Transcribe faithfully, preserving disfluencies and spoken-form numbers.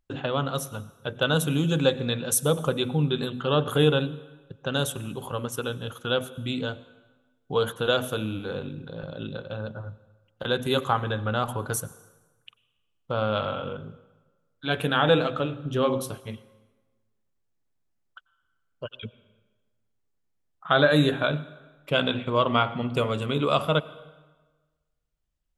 الحيوان أصلا التناسل يوجد، لكن الأسباب قد يكون للانقراض غير التناسل الأخرى، مثلا اختلاف البيئة واختلاف ال ال ال التي يقع من المناخ وكذا. ف لكن على الأقل جوابك صحيح. طيب، على أي حال، كان الحوار معك ممتع وجميل، وآخرك